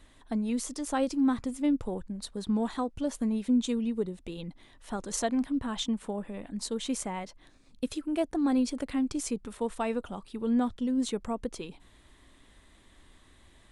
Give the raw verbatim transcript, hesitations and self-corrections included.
and used to deciding matters of importance, was more helpless than even Julie would have been, felt a sudden compassion for her, and so she said, "If you can get the money to the county seat before five o'clock, you will not lose your property."